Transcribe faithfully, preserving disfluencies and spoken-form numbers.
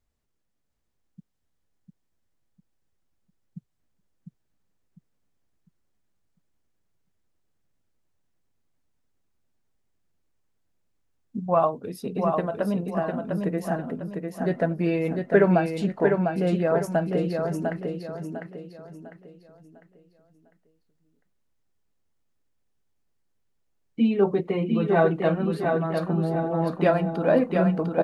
Wow, ese, ese Wow, tema ese, también ese está tema también está interesante. Yo interesante. Yo también, pero más también, pero chico, más leía chico, bastante leía esos libros. bastante esos libros. Sí, lo que te digo, Sí, ya lo que te ahorita me digo, ya gusta ahorita más me gusta más como de como aventura, de de pronto un aventura,